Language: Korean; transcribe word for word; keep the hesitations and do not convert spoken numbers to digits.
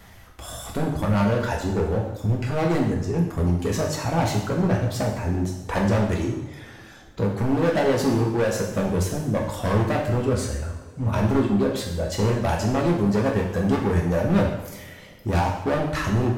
모든 권한을 가지고 공평하게 했는지는 본인께서 잘 아실 겁니다. 협상 단, 단장들이. 또 국민의당에서 요구했었던 것은 뭐 거의 다 들어줬어요. 뭐 안 들어준 게 없습니다. 제일 마지막에 문제가 됐던 게 뭐였냐면 야권 단일